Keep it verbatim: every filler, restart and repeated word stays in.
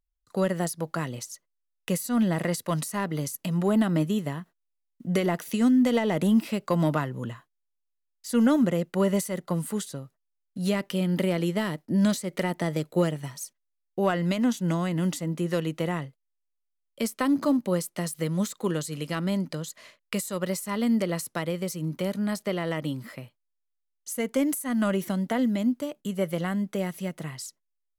cuerdas vocales, que son las responsables en buena medida de la acción de la laringe como válvula. Su nombre puede ser confuso, ya que en realidad no se trata de cuerdas, o al menos no en un sentido literal. Están compuestas de músculos y ligamentos que sobresalen de las paredes internas de la laringe. Se tensan horizontalmente y de delante hacia atrás,